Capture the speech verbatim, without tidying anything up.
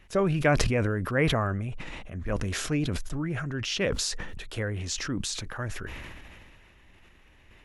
So he got together a great army and built a fleet of three hundred ships to carry his troops to Carthage.